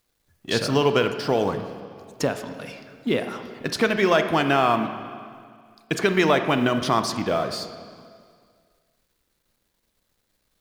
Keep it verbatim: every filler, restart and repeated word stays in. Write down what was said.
Yeah, it's so, a little bit of trolling. Definitely. Yeah. It's going to be like when um, it's going to be like when Noam Chomsky dies.